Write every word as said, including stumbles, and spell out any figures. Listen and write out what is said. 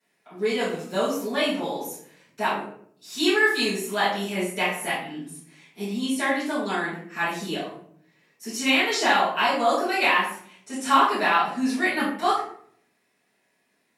rid of those labels that he refused to let be his death sentence, and he started to learn how to heal. So today on the show, I welcome a guest to talk about who's written a book